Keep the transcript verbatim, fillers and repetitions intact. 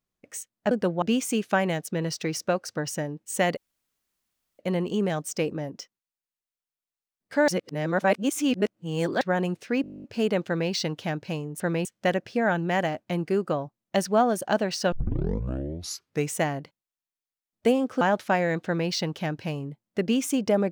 The B C Finance Ministry spokesperson said in an emailed statement. Running three paid information campaigns that appear on Meta and Google, as well as other social, they said. They include wildfire information campaign, the B C Demographic